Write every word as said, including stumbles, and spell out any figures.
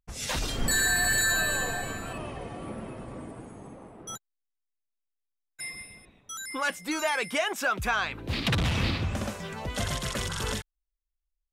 Let's do that again sometime!